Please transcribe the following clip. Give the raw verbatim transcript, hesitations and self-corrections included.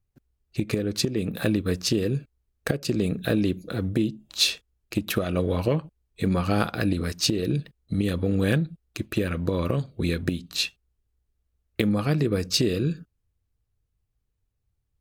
kikelo ciling alip acel ka ciling alip abic kicwalo woko i mwaka alip acel mia abongwen ki pyera aboro wi abic. I mwaka alip acel